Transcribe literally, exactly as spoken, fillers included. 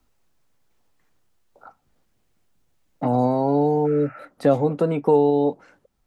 ああ、じゃあ本当にこう、